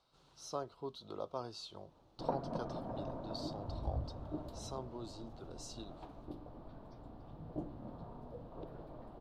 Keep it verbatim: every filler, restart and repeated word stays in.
cinq route de l'Apparition, trente-quatre mille deux cent trente Saint-Bauzille-de-la-Sylve